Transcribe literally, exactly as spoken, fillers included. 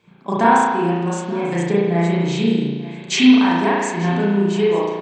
Otázky, jak vlastně bezdětné ženy žijí, čím a jak si naplňují život,